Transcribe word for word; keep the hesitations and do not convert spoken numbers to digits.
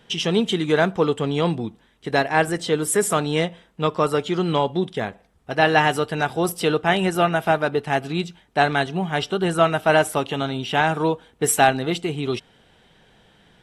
شش و نیم کیلوگرم پلوتونیوم بود که در عرض چهل و سه ثانیه ناکازاکی رو نابود کرد و در لحظات نخست چهل و پنج هزار نفر و به تدریج در مجموع هشتاد هزار نفر از ساکنان این شهر رو به سرنوشت هیروشیما